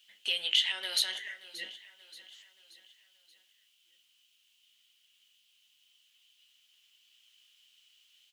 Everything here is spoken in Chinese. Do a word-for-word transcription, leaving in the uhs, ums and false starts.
点你吃，还有那个酸菜鱼。